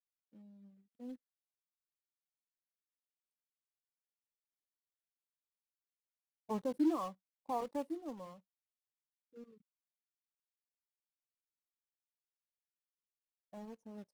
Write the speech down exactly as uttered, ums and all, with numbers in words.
Hmm. Portofino. Portofino mu? Hmm. Evet evet.